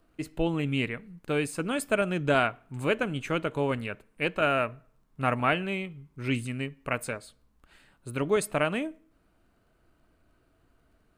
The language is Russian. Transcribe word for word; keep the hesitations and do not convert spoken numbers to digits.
в полной мере. То есть, с одной стороны, да, в этом ничего такого нет. Это нормальный жизненный процесс. С другой стороны,